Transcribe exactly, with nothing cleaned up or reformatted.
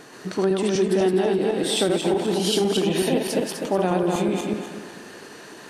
Pourrais-tu jeter un œil sur les propositions que j'ai faites pour la revue ?